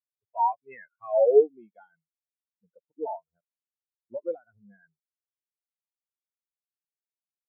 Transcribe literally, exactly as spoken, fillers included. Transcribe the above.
Microsoft เนี่ยเขามีการเหมือนกับทดลองครับลดเวลาการทำงาน